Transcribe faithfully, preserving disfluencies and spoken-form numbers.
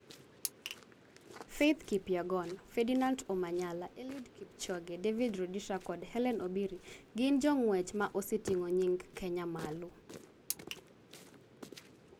Faith Kipyegon, Ferdinand Omanyala, Eliud Kipchoge, David Rudisha kod Hellen Obiri gin jong'wech ma oseting'o nying Kenya malo.